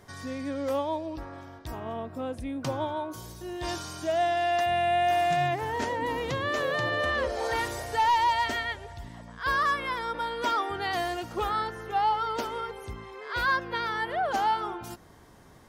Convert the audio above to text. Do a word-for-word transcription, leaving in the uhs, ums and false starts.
to your own, all cause you won't listen. Listen, I am alone at a crossroads. I'm not